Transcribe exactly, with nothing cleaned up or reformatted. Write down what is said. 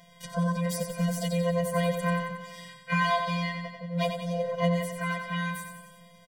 Told you're supposed to do in this lifetime. I am with you in this podcast.